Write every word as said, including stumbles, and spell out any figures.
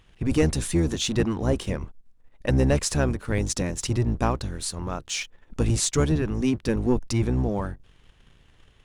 He began to fear that she didn't like him, and the next time the cranes danced he didn't bow to her so much, but he strutted and leaped and whooped even more.